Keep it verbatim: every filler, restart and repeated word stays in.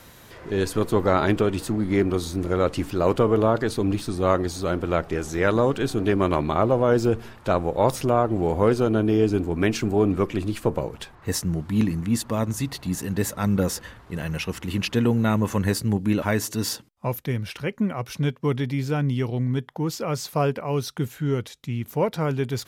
Es wird sogar eindeutig zugegeben, dass es ein relativ lauter Belag ist, um nicht zu sagen, es ist ein Belag, der sehr laut ist und den man normalerweise, da wo Ortslagen, wo Häuser in der Nähe sind, wo Menschen wohnen, wirklich nicht verbaut. Hessen Mobil in Wiesbaden sieht dies indes anders. In einer schriftlichen Stellungnahme von Hessen Mobil heißt es: Auf dem Streckenabschnitt wurde die Sanierung mit Gussasphalt ausgeführt. Die Vorteile des